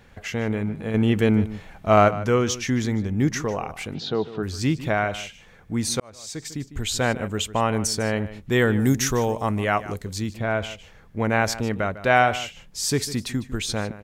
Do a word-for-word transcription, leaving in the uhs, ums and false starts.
and, and even uh, those choosing the neutral option. So for Zcash, we saw sixty percent of respondents saying they are neutral on the outlook of Zcash. When asking about Dash, sixty-two percent